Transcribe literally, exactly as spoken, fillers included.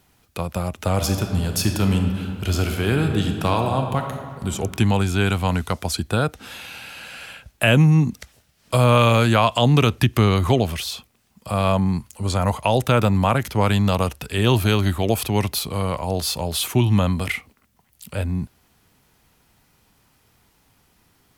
Dat, daar, daar zit het niet. Het zit hem in reserveren, digitale aanpak, dus optimaliseren van uw capaciteit. En uh, ja, andere type golvers. Um, we zijn nog altijd een markt waarin dat er heel veel gegolfd wordt uh, als, als full member. En